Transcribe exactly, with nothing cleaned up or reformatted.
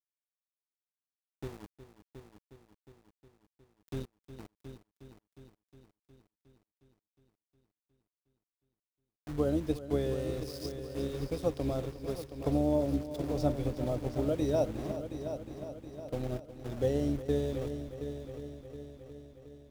Bueno, y después eh, empezó a tomar, pues, como, o sea, empezó a tomar popularidad, ¿no? Como en los veinte,